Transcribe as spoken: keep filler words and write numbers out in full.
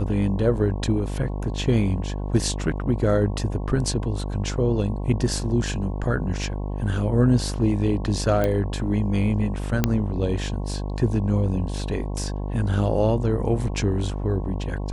they endeavored to effect the change with strict regard to the principles controlling a dissolution of partnership, and how earnestly they desired to remain in friendly relations to the northern states, and how all their overtures were rejected.